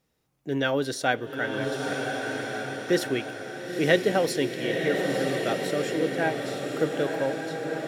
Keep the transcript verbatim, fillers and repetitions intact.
And that was a cybercrime expert. This week, we head to Helsinki and hear from him about social attacks, crypto cults,